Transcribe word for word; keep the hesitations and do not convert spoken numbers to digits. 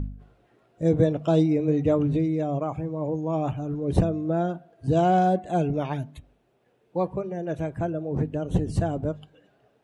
ابن قيم الجوزية رحمه الله المسمى زاد المعاد. وكنا نتكلم في الدرس السابق